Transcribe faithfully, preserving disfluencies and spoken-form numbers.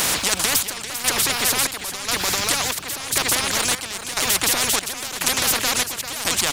या देश चलता है उसे किसान के बदौलत, क्या उस किसान किसान करने के लिए क्या किसान को जिंदा रखने के लिए सरकार ने कुछ किया?